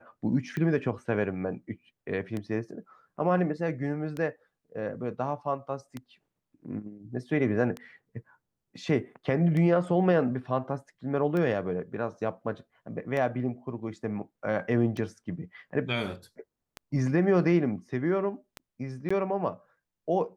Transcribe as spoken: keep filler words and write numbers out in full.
Bu üç filmi de çok severim ben. Üç e, film serisini. Ama hani mesela günümüzde e, böyle daha fantastik ne söyleyebiliriz hani şey kendi dünyası olmayan bir fantastik filmler oluyor ya böyle biraz yapmacık veya bilim kurgu işte e, Avengers gibi. Hani evet. izlemiyor değilim. Seviyorum, izliyorum ama o